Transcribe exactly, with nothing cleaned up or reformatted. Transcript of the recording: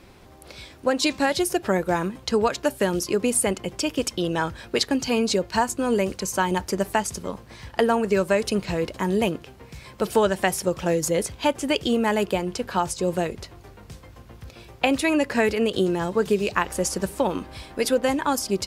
Once you purchase the program, to watch the films you'll be sent a ticket email which contains your personal link to sign up to the festival, along with your voting code and link. Before the festival closes, head to the email again to cast your vote. Entering the code in the email will give you access to the form, which will then ask you to